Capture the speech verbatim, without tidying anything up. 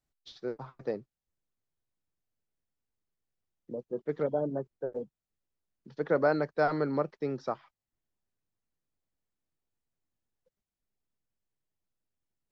صح تاني. بس الفكرة بقى انك الفكرة بقى انك تعمل ماركتينج صح.